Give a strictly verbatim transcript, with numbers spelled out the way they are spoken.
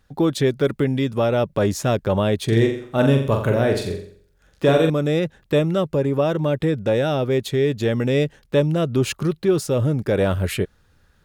લોકો છેતરપિંડી દ્વારા પૈસા કમાય છે અને પકડાય છે ત્યારે મને તેમના પરિવાર માટે દયા આવે છે, જેમણે તેમના દુષ્કૃત્યો સહન કર્યાં હશે.